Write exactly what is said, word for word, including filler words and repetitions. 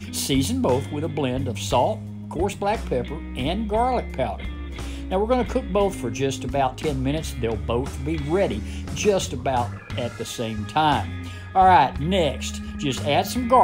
Season both with a blend of salt, coarse black pepper, and garlic powder. Now we're going to cook both for just about ten minutes. They'll both be ready just about at the same time. All right, next, just add some garlic.